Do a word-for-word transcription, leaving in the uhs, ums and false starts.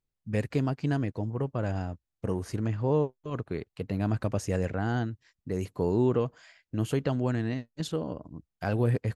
ver qué máquina me compro para producir mejor, que, que tenga más capacidad de RAM, de disco duro. No soy tan bueno en eso, algo he, he